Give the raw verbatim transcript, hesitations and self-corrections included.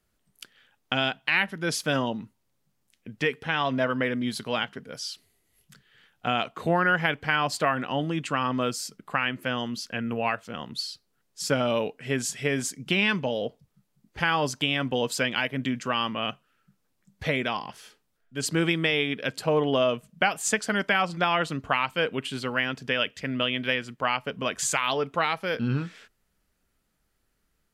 Uh, after this film, Dick Powell never made a musical after this. Uh, Coroner had Powell star in only dramas, crime films, and noir films. So his his gamble, Powell's gamble of saying I can do drama, paid off. This movie made a total of about six hundred thousand dollars in profit, which is around today like ten million dollars today as a profit, but like solid profit. Mm-hmm.